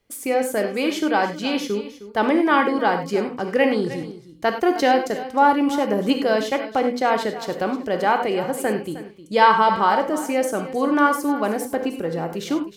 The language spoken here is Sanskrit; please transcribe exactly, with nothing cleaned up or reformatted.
स्य सर्वेषु राज्येषु तमिळुनाडु राज्यम् अग्रणीः, तत्र च चत्वारिंशदधिक षट्पञ्चाशत्शतं प्रजातयः सन्ति, याः भारतस्य सम्पूर्णासु वनस्पतिप्रजातिषु